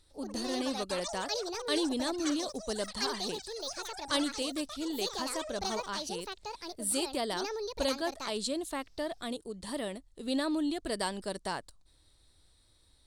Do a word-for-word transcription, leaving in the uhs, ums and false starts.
उद्धरणे वगळतात आणि विनामूल्य उपलब्ध आहेत आणि ते देखील लेखाचा प्रभाव आहेत जे त्याला प्रगत आयजेन फॅक्टर आणि उद्धरण विनामूल्य प्रदान करतात.